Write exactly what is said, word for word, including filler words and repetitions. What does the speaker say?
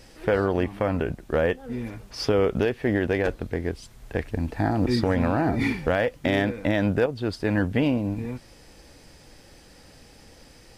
federally funded, right? Yeah. So they figure they got the biggest dick in town to exactly. swing around, right? And yeah. and they'll just intervene. Yeah.